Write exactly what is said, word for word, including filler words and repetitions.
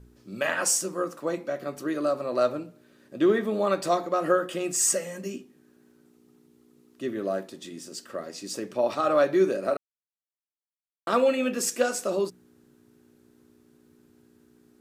Massive earthquake back on three eleven eleven. And do we even want to talk about Hurricane Sandy? Give your life to Jesus Christ. You say, Paul, how do I do that? How do I... I won't even discuss the whole...